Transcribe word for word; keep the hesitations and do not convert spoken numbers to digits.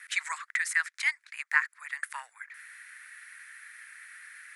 She rocked herself gently backward and forward.